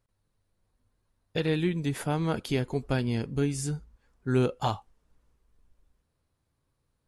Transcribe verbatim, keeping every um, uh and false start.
Elle est l'une des femmes qui accompagnent Breeze le à.